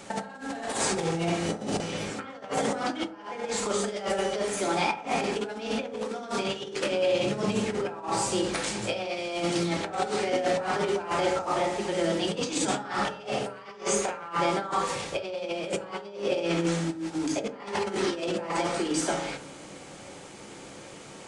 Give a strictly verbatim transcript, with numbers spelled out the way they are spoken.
Il discorso della valutazione è effettivamente uno dei eh, nodi più grossi eh, proprio per quanto riguarda il cooperative learning, e ci sono anche varie strade, no? eh, varie, eh, varie teorie in base a questo.